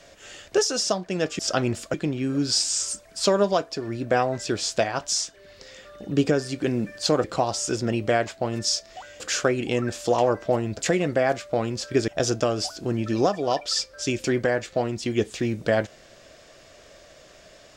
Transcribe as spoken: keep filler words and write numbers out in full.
This is something that you, I mean, you can use sort of like to rebalance your stats, because you can sort of cost as many badge points, trade in flower points, trade in badge points, because as it does when you do level ups, see three badge points, you get three badge